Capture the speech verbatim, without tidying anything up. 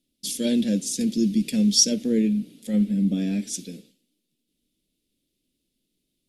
His friend had simply become separated from him by accident.